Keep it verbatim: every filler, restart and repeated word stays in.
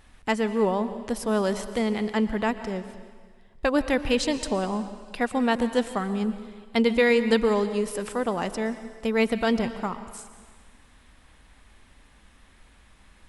As a rule, the soil is thin and unproductive, but with their patient toil, careful methods of farming, and a very liberal use of fertilizer, they raise abundant crops.